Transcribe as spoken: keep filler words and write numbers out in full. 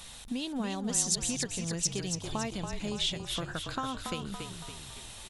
Meanwhile, Missus Peterkin was getting quite impatient for her coffee.